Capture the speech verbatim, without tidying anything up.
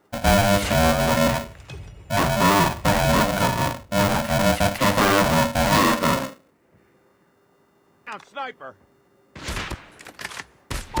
Sniper.